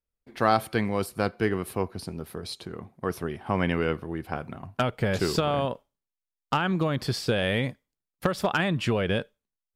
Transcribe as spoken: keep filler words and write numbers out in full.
drafting was that big of a focus in the first two or three. How many ever we've had now? Okay, two, so right? I'm going to say, first of all, I enjoyed it.